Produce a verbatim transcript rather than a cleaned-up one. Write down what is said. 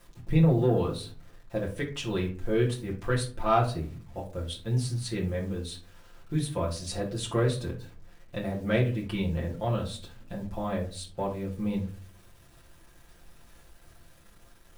penal laws had effectually purged the oppressed party of those insincere members whose vices had disgraced it, and had made it again an honest and pious body of men.